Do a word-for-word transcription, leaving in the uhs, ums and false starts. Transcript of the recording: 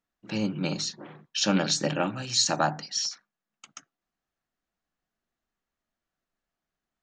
Venen més, són els de roba i sabates.